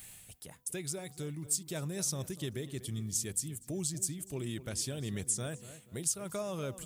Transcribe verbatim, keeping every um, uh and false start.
C'est exact. L'outil Carnet Santé Québec est une initiative positive pour les patients et les médecins, mais il sera encore plus